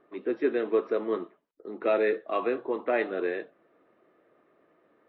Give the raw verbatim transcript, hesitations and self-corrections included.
unitățile de învățământ în care avem containere